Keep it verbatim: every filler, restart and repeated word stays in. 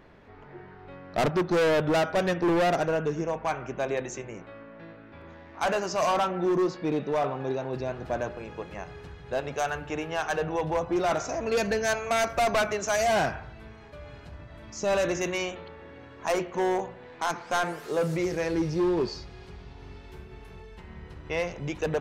Kartu ke delapan yang keluar adalah The Hierophant. Kita lihat di sini. Ada seseorang guru spiritual memberikan wejangan kepada pengikutnya. Dan di kanan kirinya ada dua buah pilar. Saya melihat dengan mata batin saya. Saya lihat di sini, Heiko akan lebih religius. Oke, di kedepan